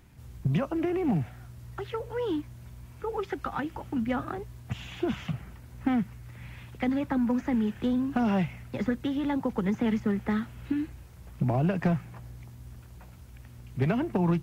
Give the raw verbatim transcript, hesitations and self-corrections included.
Biyaan din mo. Ayaw, uy. Pero sa kaayo ko akong biyaan. Sus. Hmm. Ika na tambong sa meeting. Ay. Ya, sultihi lang ko kung sa'y resulta. Hmm? Bahala ka. Ganahan pa, Uroy.